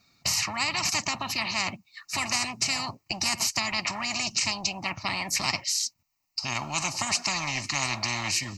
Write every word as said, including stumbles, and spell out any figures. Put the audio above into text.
right off the top of your head for them to get started really changing their clients' lives? Yeah, well, the first thing you've got to do is you've